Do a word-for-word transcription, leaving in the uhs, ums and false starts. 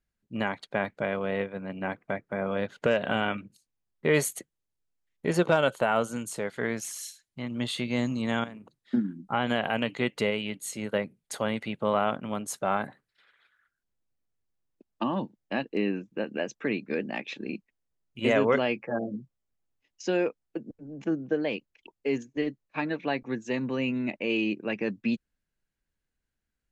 knocked back by a wave and then knocked back by a wave. But um, there's there's about a thousand surfers in Michigan, you know, and Mm. on a on a good day you'd see like twenty people out in one spot. Oh, that is that that's pretty good actually. Is Yeah, it we're like um so the the lake, is it kind of like resembling a like a beach